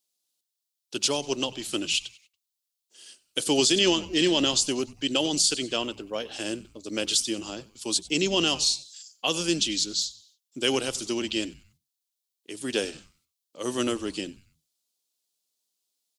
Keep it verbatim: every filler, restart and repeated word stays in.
the job would not be finished. If it was anyone, anyone else, there would be no one sitting down at the right hand of the Majesty on high. If it was anyone else other than Jesus, they would have to do it again, every day, over and over again.